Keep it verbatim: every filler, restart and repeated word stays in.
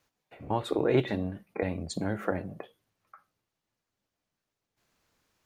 A morsel eaten gains no friend.